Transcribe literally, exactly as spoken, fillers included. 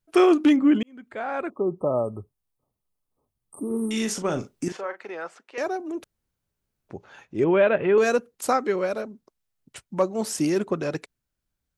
Então, os bingolinhos do cara, coitado. Que isso, mano. Isso é uma criança que era muito. Pô, eu era, eu era, sabe, eu era tipo, bagunceiro quando eu era.